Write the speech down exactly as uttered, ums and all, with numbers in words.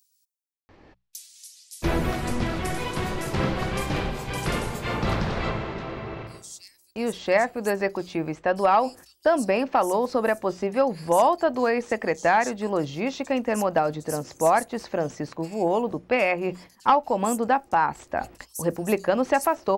E o chefe do Executivo Estadual também falou sobre a possível volta do ex-secretário de Logística Intermodal de Transportes, Francisco Vuolo, do P R, ao comando da pasta. O republicano se afastou